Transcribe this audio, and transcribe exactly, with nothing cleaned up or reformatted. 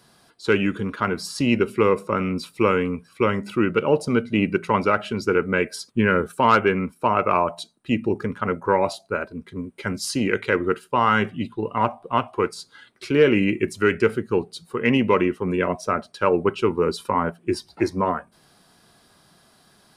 So you can kind of see the flow of funds flowing flowing through. But ultimately, the transactions that it makes, you know, five in, five out, people can kind of grasp that and can can see, okay, we've got five equal out, outputs. Clearly, it's very difficult for anybody from the outside to tell which of those five is, is mine.